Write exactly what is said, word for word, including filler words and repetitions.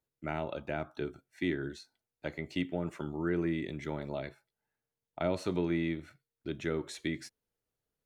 maladaptive fears that can keep one from really enjoying life. I also believe the joke speaks